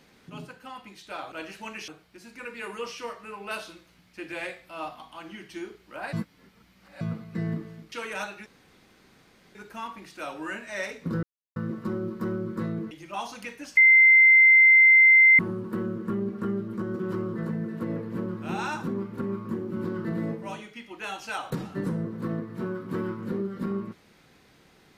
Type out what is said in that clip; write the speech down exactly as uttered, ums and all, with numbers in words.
So it's the comping style. I just wanted to show, this is going to be a real short little lesson today uh, on YouTube, right? Show you how to do the comping style. We're in A. You can also get this. Huh? For all you people down south.